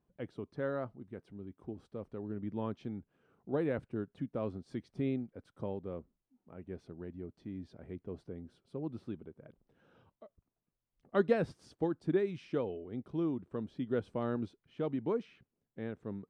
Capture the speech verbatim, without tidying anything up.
Exoterra. We've got some really cool stuff that we're going to be launching right after two thousand sixteen. That's called, uh, I guess, a radio tease. I hate those things, so we'll just leave it at that. Our guests for today's show include from Seagrass Farms, Shelby Bush, and from